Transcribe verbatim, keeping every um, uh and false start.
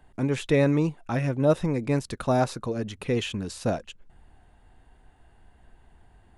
Understand me, I have nothing against a classical education as such.